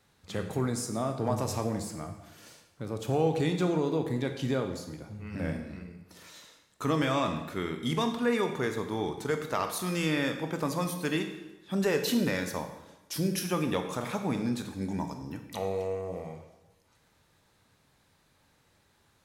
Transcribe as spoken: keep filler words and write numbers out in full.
잭 콜린스나 도만타스 사보니스나. 그래서 저 개인적으로도 굉장히 기대하고 있습니다. 음. 네. 음. 그러면 그 이번 플레이오프에서도 드래프트 앞순위에 뽑혔던 선수들이 현재 팀 내에서 중추적인 역할을 하고 있는지도 궁금하거든요. 어.